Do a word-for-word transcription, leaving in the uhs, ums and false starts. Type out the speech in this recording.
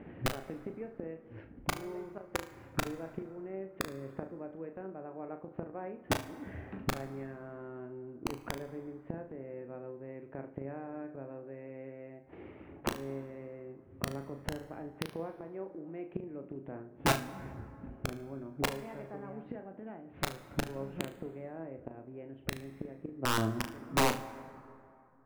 Ba, printzipioz, e, gu dakigunez, estatu batuetan badago alako zerbait, baina Euskal Herri mintzat e, badaude elkarteak, badaude e, alako zerbait antzekoak, baina umekin lotuta. Baina, bueno, eta nagusiak batera ez. Gu hau sartu geha eta bien esperientziakin, ba,